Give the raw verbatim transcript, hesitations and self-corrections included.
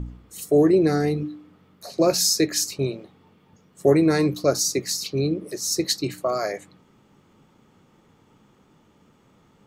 forty-nine plus sixteen. forty-nine plus sixteen is sixty-five.